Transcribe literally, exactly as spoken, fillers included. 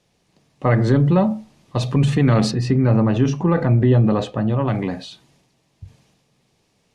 Per exemple, els punts finals i signes de majúscula canvien de l'espanyol a l'anglès.